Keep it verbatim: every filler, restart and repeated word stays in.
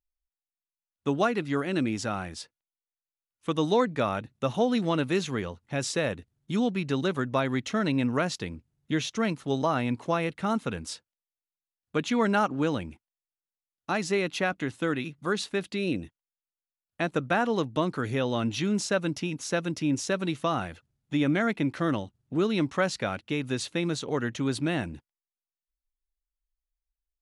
The white of your enemies' eyes. For the Lord God, the Holy One of Israel, has said, you will be delivered by returning and resting, your strength will lie in quiet confidence. But you are not willing. Isaiah chapter thirty, verse fifteen. At the Battle of Bunker Hill on June seventeenth, seventeen seventy-five, the American colonel, William Prescott, gave this famous order to his men.